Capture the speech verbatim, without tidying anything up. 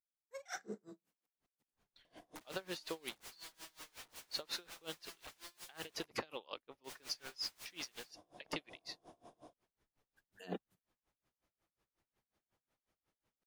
Other historians subsequently added to the catalogue of Wilkinson's treasonous activities.